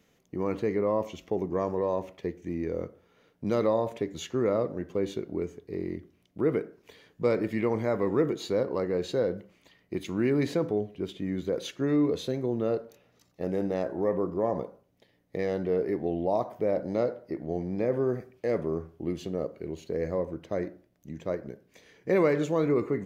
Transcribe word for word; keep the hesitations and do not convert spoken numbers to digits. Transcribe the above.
You want to take it off, just pull the grommet off, take the uh, nut off, take the screw out, and replace it with a rivet. But if you don't have a rivet set, like I said, it's really simple just to use that screw, a single nut, and then that rubber grommet. And uh, it will lock that nut. It will never, ever loosen up. It'll stay however tight you tighten it. Anyway, I just want to do a quick